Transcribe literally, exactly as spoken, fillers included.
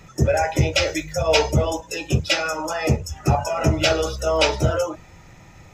but I can't get me cold. Bro, thinking John Wayne. I bought them Yellowstones, little